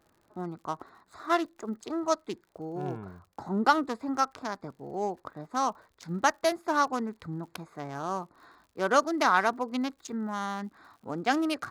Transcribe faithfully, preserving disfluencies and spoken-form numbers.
그러니까 살이 좀 찐 것도 있고 음. 건강도 생각해야 되고 그래서 줌바 댄스 학원을 등록했어요. 여러 군데 알아보긴 했지만 원장님이